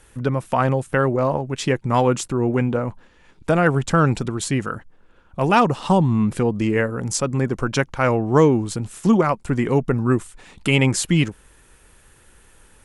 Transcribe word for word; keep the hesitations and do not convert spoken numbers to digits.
gave him a final farewell, which he acknowledged through a window. Then I returned to the receiver. A loud hum filled the air, and suddenly the projectile rose and flew out through the open roof, gaining speed